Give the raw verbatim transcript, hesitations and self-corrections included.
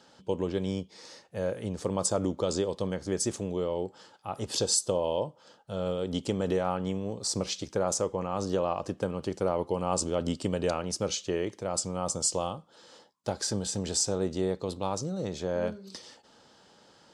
podložený informace a důkazy o tom, jak věci fungují. A i přesto díky mediálnímu smršti, která se okolo nás dělá a ty temnotě, která okolo nás byla díky mediální smršti, která se na nás nesla, tak si myslím, že se lidi jako zbláznili, že